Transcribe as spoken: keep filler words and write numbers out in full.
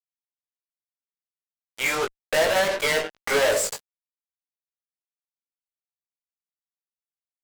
You better get dressed.